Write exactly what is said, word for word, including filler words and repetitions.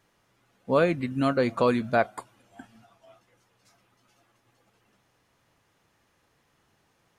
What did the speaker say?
Why did not I call you back?